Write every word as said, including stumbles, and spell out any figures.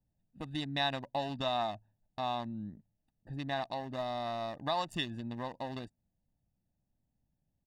but the amount of older, um, because the amount of older relatives and the older